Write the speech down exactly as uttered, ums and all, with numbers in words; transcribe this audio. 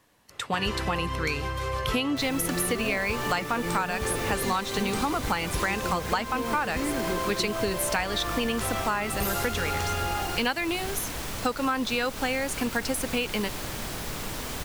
twenty twenty-three. King Jim subsidiary Life-On Products has launched a new home appliance brand called Life-On Products, which includes stylish cleaning supplies and refrigerators. In other news, Pokemon Go players can participate in a